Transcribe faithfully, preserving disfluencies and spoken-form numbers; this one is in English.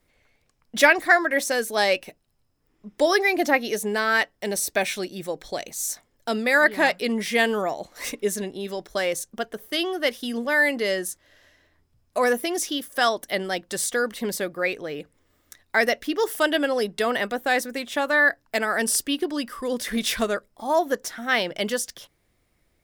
John Carpenter says, like, Bowling Green, Kentucky is not an especially evil place. America yeah. in general isn't an evil place. But the thing that he learned is, or the things he felt and, like, disturbed him so greatly, are that people fundamentally don't empathize with each other and are unspeakably cruel to each other all the time and just